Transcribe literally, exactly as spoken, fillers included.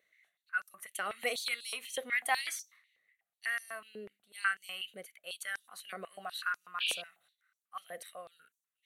hou ik ook totaal een beetje leven, zeg maar, thuis. Um, ja, nee, met het eten. Als we naar mijn oma gaan, dan maakt ze altijd gewoon